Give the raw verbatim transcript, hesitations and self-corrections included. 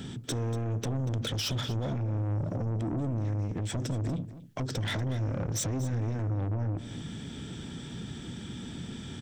طبعا بترشح لي بقى، بيقولوا ان يعني الفترة دي اكتر حاجة سعيدة هي موضوع